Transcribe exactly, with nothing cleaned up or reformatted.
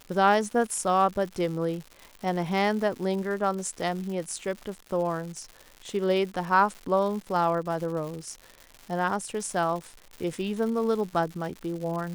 with eyes that saw but dimly, and a hand that lingered on the stem he had stripped of thorns, she laid the half-blown flower by the rose, and asked herself if even the little bud might be worn.